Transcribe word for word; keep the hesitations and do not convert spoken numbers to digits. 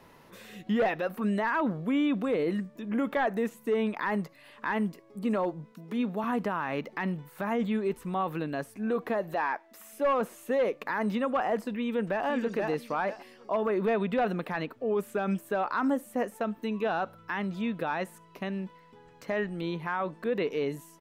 Yeah, but from now we will look at this thing and and you know be wide-eyed and value its marvelousness. Look at that, so sick. And you know what else would be even better? Even look at this, right? Oh wait, wait, we do have the mechanic. Awesome. So I'm gonna set something up, and you guys can tell me how good it is.